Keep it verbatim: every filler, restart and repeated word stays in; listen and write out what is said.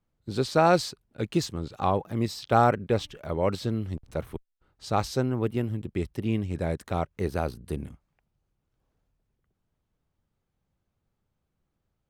زٕساس أکس منٛز آو أمِس سٹار ڈسٹ ایوارڈزن ہٕنٛدِ طرفہٕ ساسن ؤرۍیَن ہُنٛد بہتریٖن ہِدایت کار اعزاز دِنہٕ۔